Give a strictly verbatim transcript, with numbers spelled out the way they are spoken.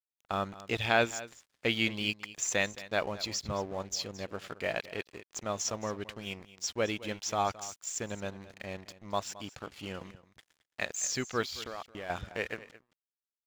Um, it has a unique scent that once you smell once, you'll never forget. It, it smells somewhere between sweaty gym socks, cinnamon, and musky perfume. And it's super strong. Yeah, it, it,